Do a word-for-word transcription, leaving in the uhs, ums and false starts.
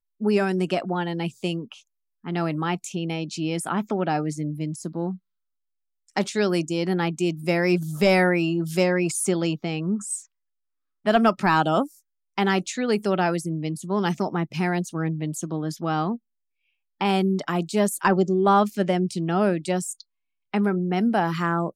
we only get one. And I think, I know in my teenage years, I thought I was invincible. I truly did. And I did very, very, very silly things that I'm not proud of. And I truly thought I was invincible. And I thought my parents were invincible as well. And I just, I would love for them to know just, and remember how